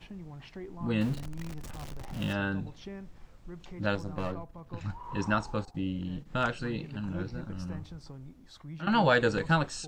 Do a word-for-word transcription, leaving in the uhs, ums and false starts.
You want a straight line wind, the top of the head, and chin, that is a bug. It's not supposed to be. Well, actually, I don't know. Is it? I don't know. I don't know why it does it. It kind of like